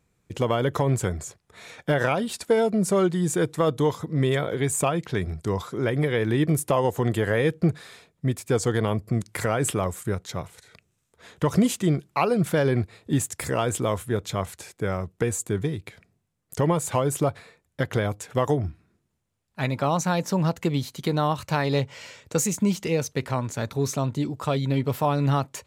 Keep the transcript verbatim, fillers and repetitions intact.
Mittlerweile Konsens. Erreicht werden soll dies etwa durch mehr Recycling, durch längere Lebensdauer von Geräten mit der sogenannten Kreislaufwirtschaft. Doch nicht in allen Fällen ist Kreislaufwirtschaft der beste Weg. Thomas Häusler erklärt, warum. Eine Gasheizung hat gewichtige Nachteile. Das ist nicht erst bekannt, seit Russland die Ukraine überfallen hat.